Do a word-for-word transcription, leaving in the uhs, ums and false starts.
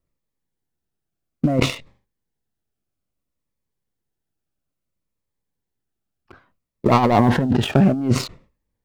ماشي. لا لا، ما فهمتش، فهمني.